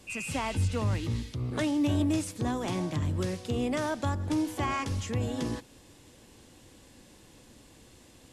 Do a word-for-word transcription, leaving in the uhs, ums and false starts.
It's a sad story. My name is Flo and I work in a button factory.